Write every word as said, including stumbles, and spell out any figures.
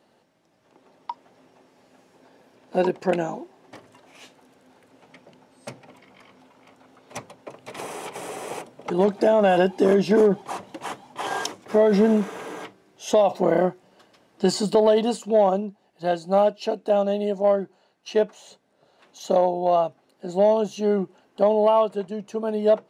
let it print out. You look down at it, there's your version software. This is the latest one. It has not shut down any of our chips. So uh, as long as you don't allow it to do too many up,